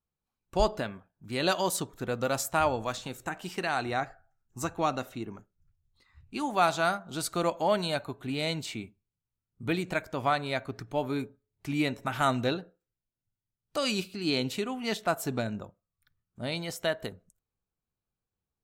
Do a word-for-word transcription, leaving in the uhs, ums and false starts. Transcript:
Potem wiele osób, które dorastało właśnie w takich realiach, zakłada firmy. I uważa, że skoro oni jako klienci byli traktowani jako typowy klient na handel, to ich klienci również tacy będą. No i niestety,